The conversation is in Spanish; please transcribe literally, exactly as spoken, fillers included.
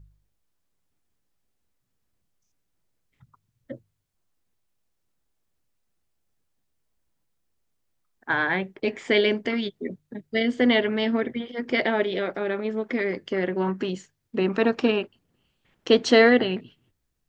Ay, excelente vicio. No puedes tener mejor vicio que ahora, ahora mismo que, que ver One Piece. Ven, pero que, qué chévere.